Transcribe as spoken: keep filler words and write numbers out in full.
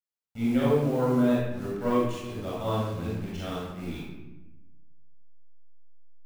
He no more meant reproach to the hunt than to John P.